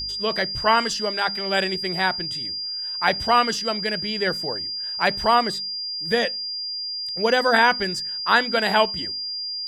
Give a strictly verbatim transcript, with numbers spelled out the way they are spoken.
look, I promise you I'm not going to let anything happen to you. I promise you I'm going to be there for you. I promise that whatever happens, I'm going to help you.